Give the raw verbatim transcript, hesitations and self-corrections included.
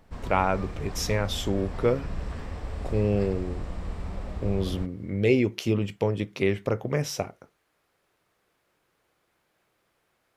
Trado preto sem açúcar, com uns meio quilo de pão de queijo para começar.